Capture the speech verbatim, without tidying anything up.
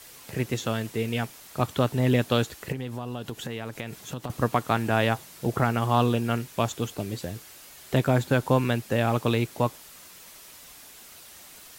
kritisointiin ja kaksituhattaneljätoista Krimin valloituksen jälkeen sotapropagandaa ja Ukrainan hallinnon vastustamiseen. Tekaistuja kommentteja alkoi liikkua